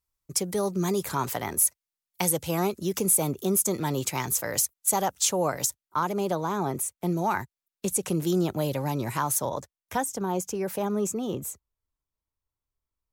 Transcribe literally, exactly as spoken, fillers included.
to build money confidence. As a parent, you can send instant money transfers, set up chores, automate allowance, and more. It's a convenient way to run your household, customized to your family's needs.